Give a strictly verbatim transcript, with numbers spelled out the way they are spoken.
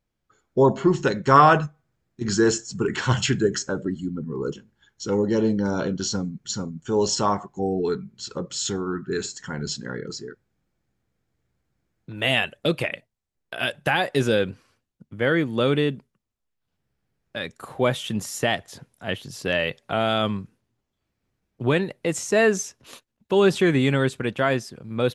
or proof that God exists, but it contradicts every human religion. So we're getting uh, into some some philosophical and absurdist kind of scenarios here. Man, okay. Uh, that is a very loaded uh, question set, I should say. Um, when it says full history of the universe, but it drives most